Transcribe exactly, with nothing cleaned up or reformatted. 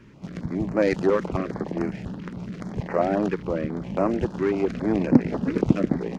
You've made your contribution, trying to bring some degree of unity to the country.